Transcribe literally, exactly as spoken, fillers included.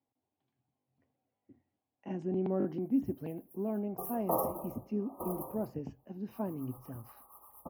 As an emerging discipline, learning science is still in the process of defining itself.